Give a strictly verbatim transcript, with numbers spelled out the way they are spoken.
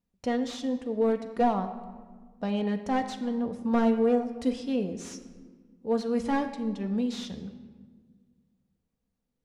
tension toward God by an attachment of my will to His was without intermission.